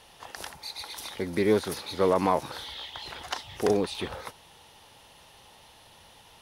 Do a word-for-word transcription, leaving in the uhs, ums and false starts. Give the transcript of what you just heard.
как березу заломал полностью.